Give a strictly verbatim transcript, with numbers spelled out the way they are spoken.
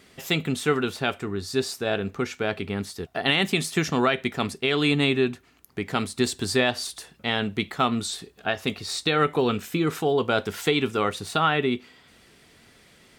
I think conservatives have to resist that and push back against it. An anti-institutional right becomes alienated, becomes dispossessed, and becomes, I think, hysterical and fearful about the fate of our society.